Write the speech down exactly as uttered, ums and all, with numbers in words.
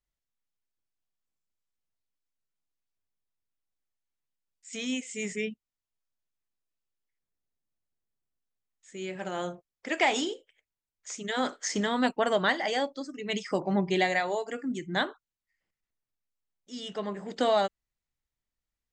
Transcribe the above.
Sí, sí, sí, sí, es verdad. Creo que ahí, si no, si no me acuerdo mal, ahí adoptó su primer hijo, como que la grabó, creo que en Vietnam, y como que justo,